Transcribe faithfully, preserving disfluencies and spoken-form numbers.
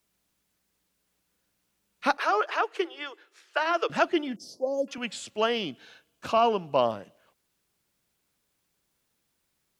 How, how, how can you fathom, how can you try to explain Columbine